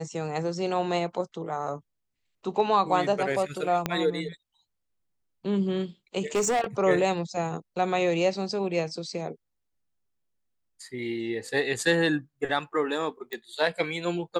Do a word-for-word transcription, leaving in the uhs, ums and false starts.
atención, eso sí no me he postulado. ¿Tú como a Uy, cuántas te pero has esas son la postulado más o mayoría. menos? Ujú. Es que ese es el Es que problema, o sea, la mayoría son seguridad social. sí, ese, ese es el gran problema, porque tú sabes que a mí no me gusta